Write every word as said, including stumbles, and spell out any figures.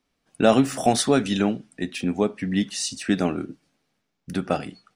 La rue François-Villon est une voie publique située dans le de Paris.